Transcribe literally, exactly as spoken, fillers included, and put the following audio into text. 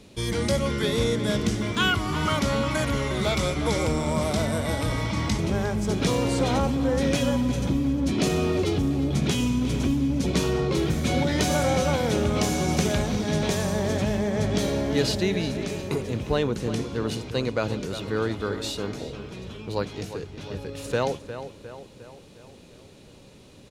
Little baby, I'm a little lover boy. That's a close up, baby. We better learn from that. Yeah, Stevie, in playing with him, there was a thing about him that was very, very simple. It was like if it if it felt